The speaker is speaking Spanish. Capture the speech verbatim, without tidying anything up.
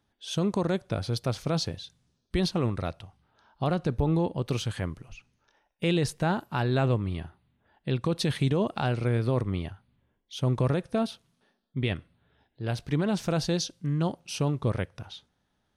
¿Son correctas estas frases? Piénsalo un rato. Ahora te pongo otros ejemplos. Él está al lado mía. El coche giró alrededor mía. ¿Son correctas? Bien, las primeras frases no son correctas.